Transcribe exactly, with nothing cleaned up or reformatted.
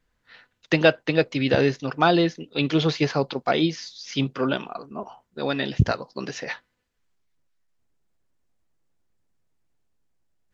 tenga, tenga actividades normales, o incluso si es a otro país, sin problemas, ¿no? O en el estado, donde sea.